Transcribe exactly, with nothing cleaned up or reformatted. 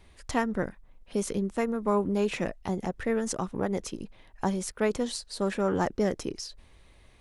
temper, his inflammable nature, and appearance of vanity are his greatest social liabilities.